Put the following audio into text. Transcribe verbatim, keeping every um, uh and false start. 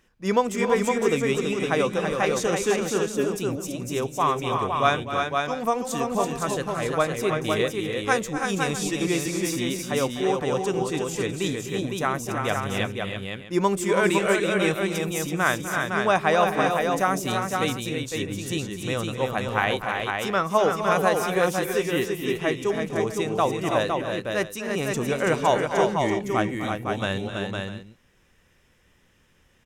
李梦菊被拘捕的原因还有跟拍摄深色湖景情节画面有关，中方指控他是台湾间谍，判处一年十个月刑期，还有剥夺政治权利，并加刑两年。李梦菊二零二一年服刑期满，另外还要还要加刑，被禁止离境，没有能够返台。期满后，他在七月二十四日离开中国，先到日本，在今年九月二号终于返抵国门。